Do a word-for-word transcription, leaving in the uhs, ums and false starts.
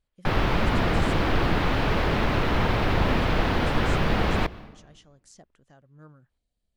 If it which I shall accept without a murmur.